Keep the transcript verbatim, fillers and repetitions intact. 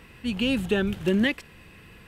He gave them the next